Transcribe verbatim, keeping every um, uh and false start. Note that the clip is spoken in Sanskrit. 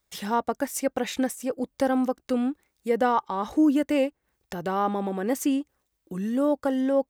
अध्यापकस्य प्रश्नस्य उत्तरं वक्तुं यदा आहूयते तदा मम मनसि उल्लोकल्लोकम्।